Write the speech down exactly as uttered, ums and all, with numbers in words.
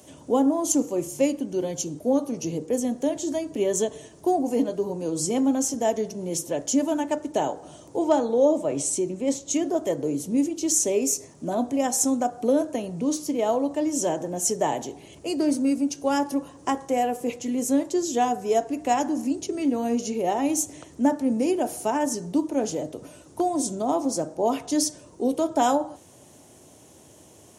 O anúncio foi feito durante encontro de representantes da empresa com o governador Romeu Zema na cidade administrativa na capital. O valor vai ser investido até dois mil e vinte e seis na ampliação da planta industrial localizada na cidade. Em dois mil e vinte e quatro, a Terra Fertilizantes já havia aplicado vinte milhões de reais na primeira fase do projeto. Com os novos aportes, o total